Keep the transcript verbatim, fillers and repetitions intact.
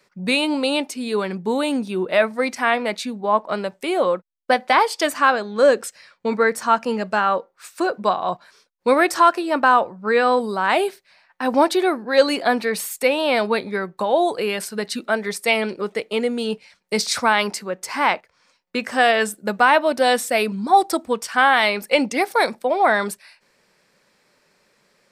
being mean to you and booing you every time that you walk on the field. But that's just how it looks when we're talking about football. When we're talking about real life, I want you to really understand what your goal is so that you understand what the enemy is trying to attack. Because the Bible does say multiple times in different forms